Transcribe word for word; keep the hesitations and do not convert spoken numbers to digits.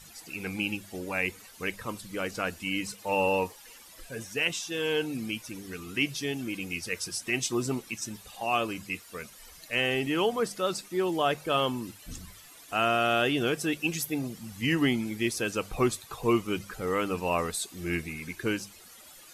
in a meaningful way when it comes to these ideas of possession, meeting religion, meeting these existentialism. It's entirely different. And it almost does feel like, um, uh, you know, it's an interesting viewing this as a post-COVID coronavirus movie, because